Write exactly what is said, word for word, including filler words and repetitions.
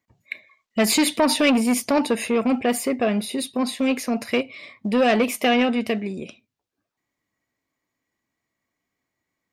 La suspension existante fut remplacée par une suspension excentrée de à l'extérieur du tablier.